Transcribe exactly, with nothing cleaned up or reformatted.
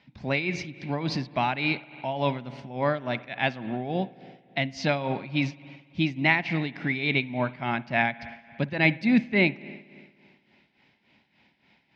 plays, he throws his body all over the floor, like as a rule. And so he's he's naturally creating more contact. But then I do think